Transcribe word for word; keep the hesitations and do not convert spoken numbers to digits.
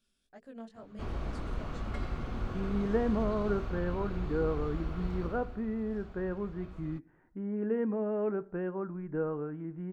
I could not help making this reflection. Il est mort le père au louis d'or, il vivra plus le père aux écus. Il est mort le père au louis d'or, il vit.